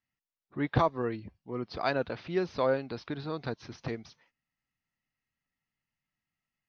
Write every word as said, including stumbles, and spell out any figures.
Recovery wurde zu einer der vier Säulen des Gesundheitssystems.